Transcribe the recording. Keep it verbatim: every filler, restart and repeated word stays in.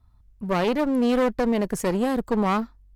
வைரம் நீரோட்டம் எனக்கு சரியா இருக்குமா?